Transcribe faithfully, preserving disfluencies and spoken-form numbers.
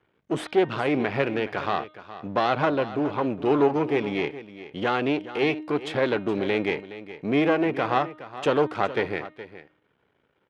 اس کے بھائی مہر نے کہا بارہ لڈو ہم دو لوگوں کے لیے یعنی ایک کو چھ لڈو ملیں گے۔ میرا نے کہا چلو کھاتے ہیں۔